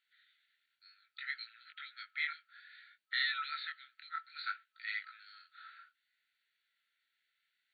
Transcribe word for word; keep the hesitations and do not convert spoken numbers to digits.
típico monstruo vampiro, eh, lo hace con poca cosa. Es como